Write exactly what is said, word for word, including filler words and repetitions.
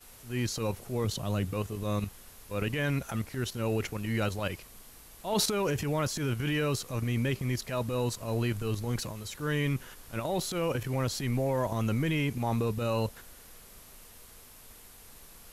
these, so of course I like both of them. But again, I'm curious to know which one you guys like. Also, if you want to see the videos of me making these cowbells, I'll leave those links on the screen. And also, if you want to see more on the mini Mambo bell,